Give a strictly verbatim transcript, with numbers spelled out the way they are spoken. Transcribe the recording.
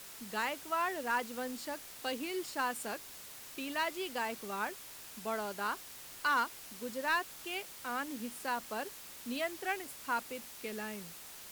गायकवाड़ राजवंशक पहिल शासक पिलाजी गायकवाड़ बड़ौदा आ गुजरात के आन हिस्सा पर नियन्त्रण स्थापित कयलनि।